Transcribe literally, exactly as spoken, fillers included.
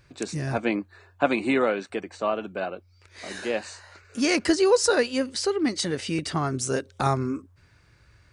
Just yeah. having having heroes get excited about it, I guess. Yeah, because you also, you've sort of mentioned a few times that um,